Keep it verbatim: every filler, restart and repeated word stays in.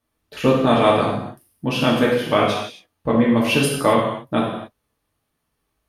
Trudno żado. Muszę wytrwać, pomimo wszystko, nad